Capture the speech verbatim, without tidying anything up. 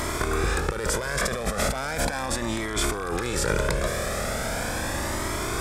but it's lasted over five thousand years for a reason.